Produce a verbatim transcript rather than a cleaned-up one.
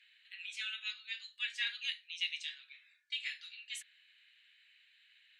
नीचे वाला भाग हो गया तो ऊपर चार हो गया, नीचे भी चार हो गया। ठीक है, तो इनके